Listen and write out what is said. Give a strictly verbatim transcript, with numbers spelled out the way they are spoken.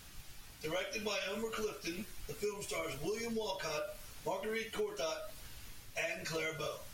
Directed by Elmer Clifton, the film stars William Walcott, Marguerite Courtot, and Claire Bow.